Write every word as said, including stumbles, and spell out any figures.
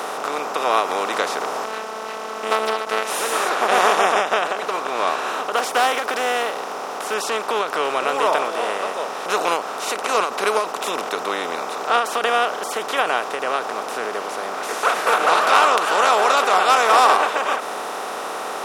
君とかはもう理解してる。三笘君は私大学で通信工学を学んでいたので。でこのセキュアなテレワークツールってどういう意味なんですか？あ、それはセキュアなテレワークのツールでございます。分かる、それは俺だって分かるよ